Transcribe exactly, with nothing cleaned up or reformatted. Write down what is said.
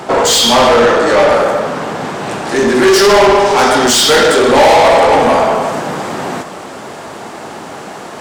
smarter than the other. The individual had to respect the law of the Ummah.